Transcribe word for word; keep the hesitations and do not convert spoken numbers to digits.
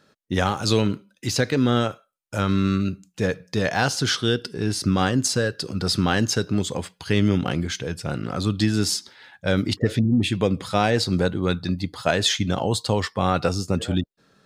Ja, also ich sage immer, ähm, der der erste Schritt ist Mindset und das Mindset muss auf Premium eingestellt sein. Also dieses, ähm, ich definiere mich über 'n Preis und werde über den die Preisschiene austauschbar. Das ist Ja. natürlich